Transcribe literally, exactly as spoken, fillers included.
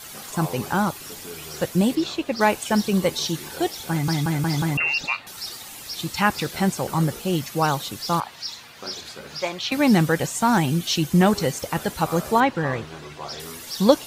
something up, but maybe she could write something that she could plan. She tapped her pencil on the page while she thought. Then she remembered a sign she'd noticed at the public library. Look